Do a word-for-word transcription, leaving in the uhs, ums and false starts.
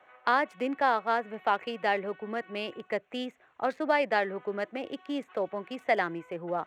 आज दिन का आगाज वफाकी दारुल हुकूमत में इकतीस और सूबाई दारुल हुकूमत में इक्कीस तोपों की सलामी से हुआ।